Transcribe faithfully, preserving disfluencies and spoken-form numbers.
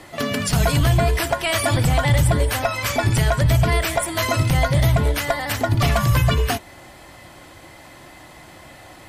छोड़ी मने खुद के समझाना रसल का, जब देखा रिस में क्या रहना।